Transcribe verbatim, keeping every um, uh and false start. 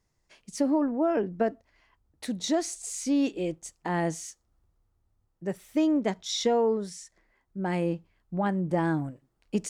It's a whole world, but to just see it as the thing that shows my one down, it's